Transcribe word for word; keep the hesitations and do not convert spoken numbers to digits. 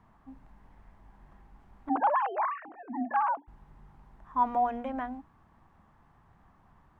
ฮอร์โมนด้วยมั้ง